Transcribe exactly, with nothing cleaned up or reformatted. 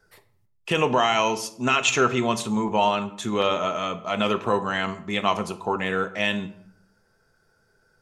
Kendall Briles, not sure if he wants to move on to a, a, another program, be an offensive coordinator. And